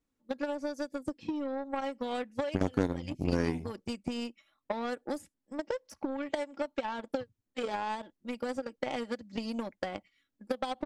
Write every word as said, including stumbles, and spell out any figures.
मतलब ऐसा हो जाता था कि ओ माय गॉड वो एक क्या अलग करें वाली वही फीलिंग होती थी। और उस मतलब स्कूल टाइम का प्यार तो यार मेरे को ऐसा लगता है एवरग्रीन होता है। मतलब आप